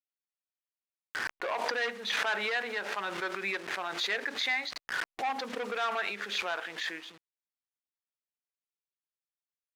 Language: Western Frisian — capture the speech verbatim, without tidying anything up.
De optredens variëren van het begeleiden van een cirkeltjenst tot een programma in verzorgingshuizen.